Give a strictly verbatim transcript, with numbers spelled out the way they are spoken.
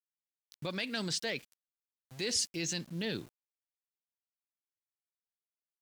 But make no mistake, this isn't new.